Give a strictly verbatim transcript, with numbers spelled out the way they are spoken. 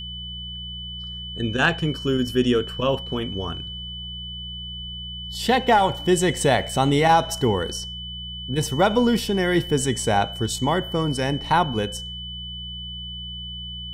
And that concludes video twelve point one. Check out PhysicsX on the app stores. This revolutionary physics app for smartphones and tablets